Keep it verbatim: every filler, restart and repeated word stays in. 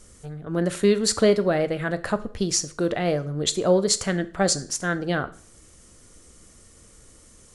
And when the food was cleared away, they had a cup apiece of good ale, in which the oldest tenant present, standing up,